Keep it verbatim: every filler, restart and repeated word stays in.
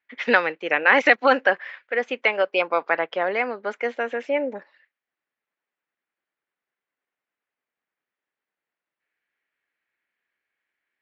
No, mentira, no a ese punto, pero sí tengo tiempo para que hablemos. ¿Vos qué estás haciendo?